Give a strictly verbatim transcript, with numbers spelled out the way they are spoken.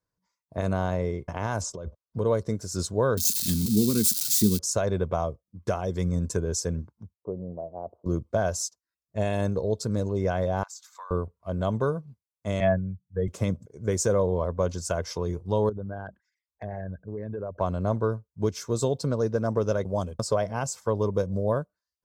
And I asked, like, what do I think this is worth? And what would I feel excited about diving into this and bringing my absolute best? And ultimately, I asked for a number, and they came, they said, oh, our budget's actually lower than that. And we ended up on a number, which was ultimately the number that I wanted. So I asked for a little bit more,